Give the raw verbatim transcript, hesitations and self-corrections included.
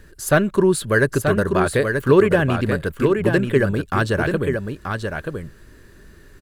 சன்குரூஸ் வழக்கு தொடர்பாக புளோரிடா நீதிமன்றத்தில் புதன்கிழமை ஆஜராக வேண்டும்.